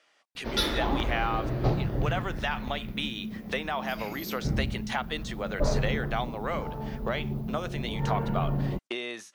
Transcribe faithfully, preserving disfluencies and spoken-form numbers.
community that we have, you know, whatever that might be, they now have a resource that they can tap into, whether it's today or down the road, right? Another thing that you talked about is